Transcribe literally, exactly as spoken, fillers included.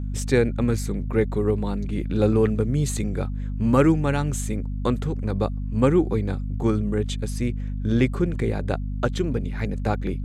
Eastern ꯑꯃꯁꯨꯡ Greco ꯔꯣꯃꯥꯟꯒꯤ ꯂꯂꯣꯟꯕ ꯃꯤꯁꯤꯡꯒ ꯃꯔꯨ ꯃꯔꯥꯡꯁꯤꯡ ꯑꯣꯟꯊꯣꯛꯅꯕ ꯃꯔꯨꯑꯣꯏꯅ ꯒꯨꯜ ꯃꯤꯔꯆ ꯑꯁꯤ ꯂꯤꯈꯨꯟ ꯀꯌꯥꯗ ꯑꯆꯨꯝꯕꯅꯤ ꯍꯥꯏꯅ ꯇꯥꯛꯂꯤ꯫